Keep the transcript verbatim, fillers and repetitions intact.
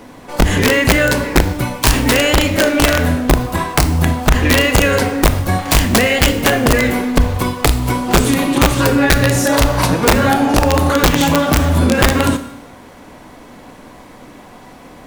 Les vieux, méritent mieux. Les vieux, méritent mieux. Je suis tous le même dessin, le même amour, aucun chemin, le même